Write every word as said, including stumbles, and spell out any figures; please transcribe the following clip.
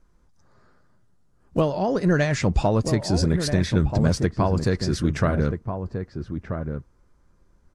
Well, all international politics well, all is an extension of domestic politics, as we try to politics as we try to